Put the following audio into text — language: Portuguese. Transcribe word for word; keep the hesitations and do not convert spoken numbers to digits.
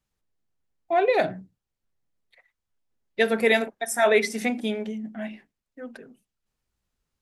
Olha, eu tô querendo começar a ler Stephen King. Ai, meu Deus.